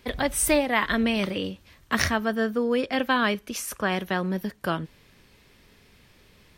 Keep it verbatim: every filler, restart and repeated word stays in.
Oedd Sarah a Mary a chafodd y ddwy yr faedd disglair fel meddygon.